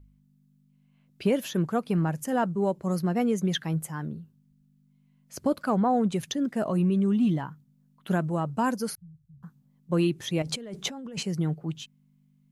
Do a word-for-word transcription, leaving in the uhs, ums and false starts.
Pierwszym krokiem Marcela było porozmawianie z mieszkańcami. Spotkał małą dziewczynkę o imieniu Lila, która była bardzo smutna, bo jej przyjaciele ciągle się z nią kłócili.